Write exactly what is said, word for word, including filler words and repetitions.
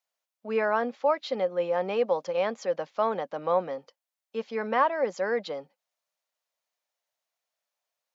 We are unfortunately unable to answer the phone at the moment. If your matter is urgent,